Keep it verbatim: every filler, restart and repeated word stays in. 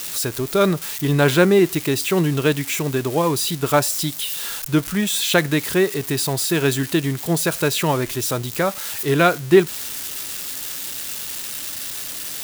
Cet automne, il n'a jamais été question d'une réduction des droits aussi drastique. De plus, chaque décret était censé résulter d'une concertation avec les syndicats, et là, dès le